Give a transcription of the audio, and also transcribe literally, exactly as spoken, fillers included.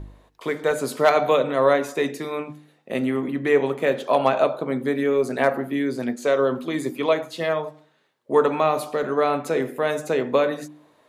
click that subscribe button, alright? Stay tuned, and you, you'll be able to catch all my upcoming videos and app reviews and et cetera. And please, if you like the channel, word of mouth, spread it around, tell your friends, tell your buddies.